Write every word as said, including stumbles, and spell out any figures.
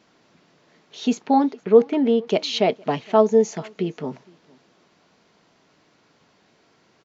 His poems routinely get shared by thousands of people.